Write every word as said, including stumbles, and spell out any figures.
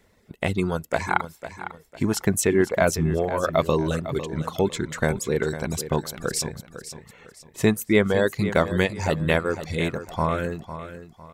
anyone's behalf. He was considered as more of a language and culture translator than a spokesperson, since the American government had never paid upon